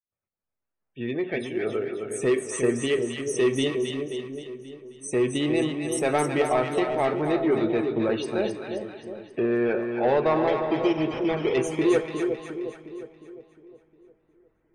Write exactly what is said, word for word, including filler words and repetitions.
Birini kaçırıyordu. Sev, sevdiği, sevdiğin, sevdiğini seven bir erkek var mı ne diyordu Deadpool'a işte. Ee, o adamlar bir de bir espri yapıyor.